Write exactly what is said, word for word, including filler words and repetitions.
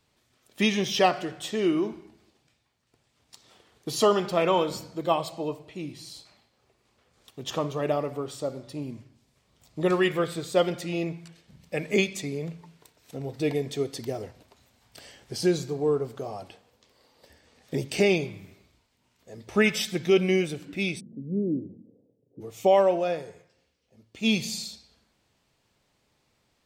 Ephesians chapter two, the sermon title is The Gospel of Peace, which comes right out of verse seventeen. I'm going to read verses seventeen and eighteen, and we'll dig into it together. This is the word of God. And he came and preached the good news of peace to you who were far away, and peace